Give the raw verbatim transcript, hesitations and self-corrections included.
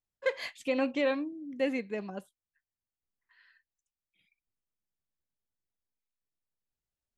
Es que no quieren decir de más.